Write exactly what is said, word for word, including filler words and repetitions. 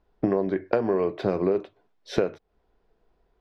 and on the emerald tablet set